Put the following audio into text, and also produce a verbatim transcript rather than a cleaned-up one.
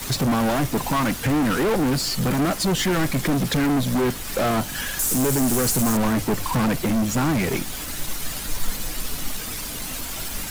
of my life with chronic pain or illness, but I'm not so sure I can come to terms with uh, living the rest of my life with chronic anxiety.